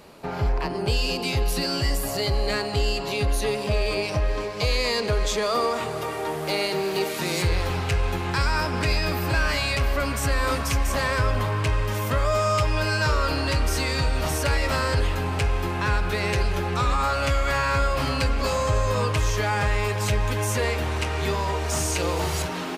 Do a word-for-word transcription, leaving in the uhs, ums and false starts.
I need you to listen, I need you to hear, and don't show any fear. I've been flying from town to town, from London to Taiwan. I've been all around the globe trying to protect your soul.